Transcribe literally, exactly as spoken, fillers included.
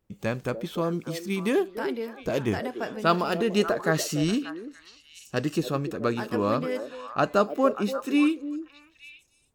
time, tapi suami isteri dia tak ada. Tak ada. Tak Sama ada dia tak kasih, ada kes suami tak bagi keluar, ataupun isteri